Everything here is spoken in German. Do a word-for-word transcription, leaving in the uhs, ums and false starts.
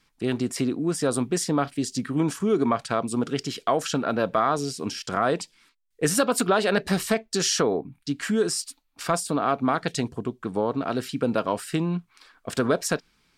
während die C D U es ja so ein bisschen macht, wie es die Grünen früher gemacht haben, so mit richtig Aufstand an der Basis und Streit. Es ist aber zugleich eine perfekte Show. Die Kür ist fast so eine Art Marketingprodukt geworden. Alle fiebern darauf hin. Auf der Website